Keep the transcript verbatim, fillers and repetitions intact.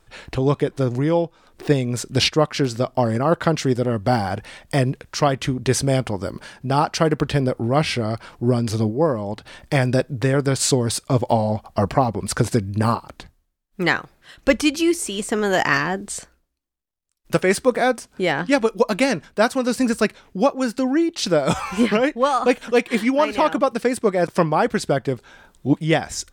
to look at the real things, the structures that are in our country that are bad, and try to dismantle them. Not try to pretend that Russia runs the world and that they're the source of all our problems, because they're not. No. But did you see some of the ads? The Facebook ads? Yeah. Yeah, but again, that's one of those things. It's like, what was the reach, though? Yeah, right? Well, like, like if you want to talk about the Facebook ads from my perspective, well, yes,